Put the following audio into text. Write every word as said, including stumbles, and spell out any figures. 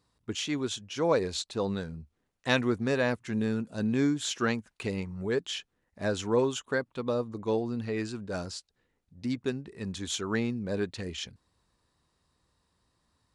but she was joyous till noon, and with mid-afternoon a new strength came, which, as Rose crept above the golden haze of dust, deepened into serene meditation.